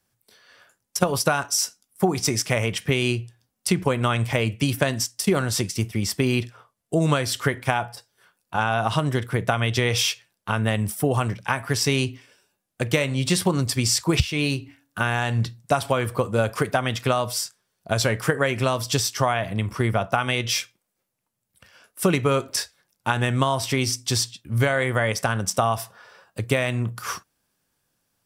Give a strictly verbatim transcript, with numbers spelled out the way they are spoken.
Total stats, forty-six K H P, two point nine K defense, two hundred sixty-three speed, almost crit capped, uh, one hundred crit damage-ish, and then four hundred accuracy. Again, you just want them to be squishy, and that's why we've got the crit damage gloves, uh, sorry, crit rate gloves, just to try and improve our damage. Fully booked, and then masteries, just very, very standard stuff. Again,